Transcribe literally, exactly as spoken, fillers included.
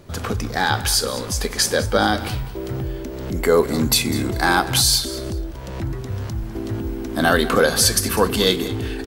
to put the apps. So let's take a step back and go into apps. And I already put a sixty-four gig